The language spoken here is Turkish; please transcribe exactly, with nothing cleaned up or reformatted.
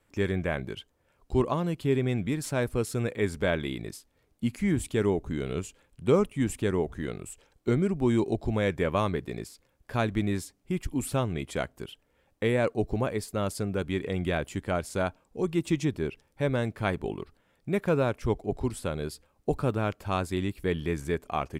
özelliklerindendir. Kur'an-ı Kerim'in bir sayfasını ezberleyiniz. iki yüz kere okuyunuz, dört yüz kere okuyunuz. Ömür boyu okumaya devam ediniz. Kalbiniz hiç usanmayacaktır. Eğer okuma esnasında bir engel çıkarsa, o geçicidir, hemen kaybolur. Ne kadar çok okursanız, o kadar tazelik ve lezzet artacaktır.